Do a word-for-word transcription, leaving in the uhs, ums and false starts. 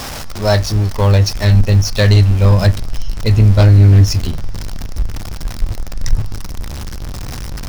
Vassar College and then studied law at Edinburgh University.